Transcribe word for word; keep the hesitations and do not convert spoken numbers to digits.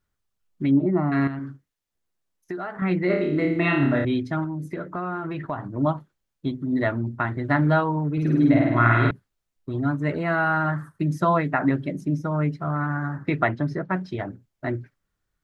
Mình nghĩ là sữa hay dễ bị lên men bởi vì trong sữa có vi khuẩn đúng không? Thì để một khoảng thời gian lâu, ví dụ như để ngoài ấy, thì nó dễ ờ, sinh sôi, tạo điều kiện sinh sôi cho vi khuẩn trong sữa phát triển. Và